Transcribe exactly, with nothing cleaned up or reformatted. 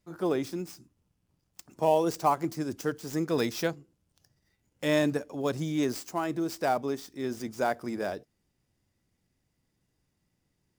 Galatians, Paul is talking to the churches in Galatia, and what he is trying to establish is exactly that.